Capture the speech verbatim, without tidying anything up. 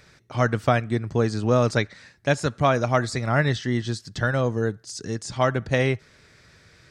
hard to find good employees as well. It's like that's the, probably the hardest thing in our industry is just the turnover. It's it's hard to pay.